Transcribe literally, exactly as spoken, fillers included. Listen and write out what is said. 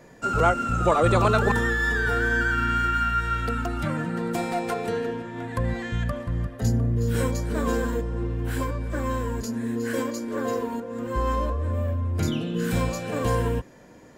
বড় ভিডিও মানে